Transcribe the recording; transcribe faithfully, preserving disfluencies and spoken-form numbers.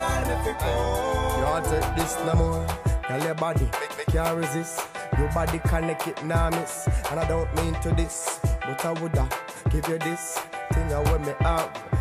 You want to take this no more. Tell your body, can't resist. Your body connect it, nah miss. And I don't mean to this, but I woulda give you this thing I want me out.